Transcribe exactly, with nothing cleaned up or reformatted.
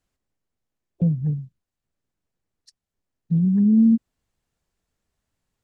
うんうん。うーん。